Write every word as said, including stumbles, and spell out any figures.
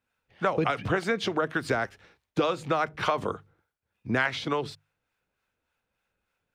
No, but, uh, Presidential Records Act does not cover national